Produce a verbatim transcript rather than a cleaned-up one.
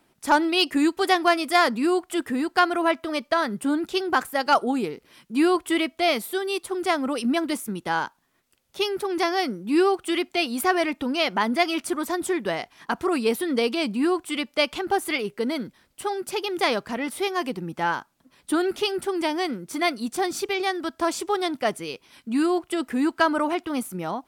전 미 교육부 장관이자 뉴욕주 교육감으로 활동했던 존 킹 박사가 오일 뉴욕 주립대 수니 총장으로 임명됐습니다. 킹 총장은 뉴욕 주립대 이사회를 통해 만장일치로 선출돼 앞으로 예순네 개 뉴욕 주립대 캠퍼스를 이끄는 총책임자 역할을 수행하게 됩니다. 존 킹 총장은 지난 이천십일 년부터 십오 년까지 뉴욕주 교육감으로 활동했으며